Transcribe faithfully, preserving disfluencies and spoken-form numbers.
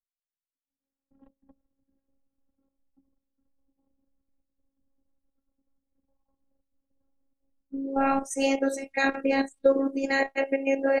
Wow, sí, entonces cambias tu rutina dependiendo de